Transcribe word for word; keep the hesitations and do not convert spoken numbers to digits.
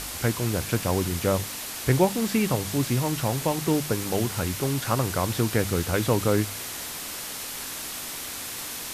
批工人出走嘅現象。蘋果公司同富士康廠方都並冇提供產能減少嘅具體數據。